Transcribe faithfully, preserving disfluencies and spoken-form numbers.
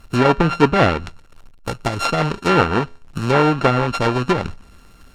He opens the bag, but by some error, no garments are within.